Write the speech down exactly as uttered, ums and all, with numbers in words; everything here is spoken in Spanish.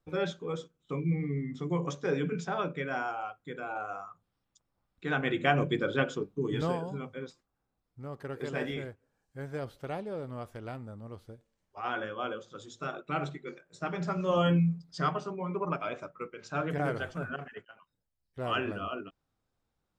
¿Sabes? Cos- Son, son, co- hostia, yo pensaba que era, que era, que era americano, Peter Jackson, tú, y es, es, No, es- no, creo que es él de es allí. de, es de Australia o de Nueva Zelanda, no lo sé. Vale, vale, ostras, sí está. Claro, es que estaba pensando en. Se me ha pasado un momento por la cabeza, pero pensaba que Peter Claro, Jackson era americano. claro, Hala, claro. hala.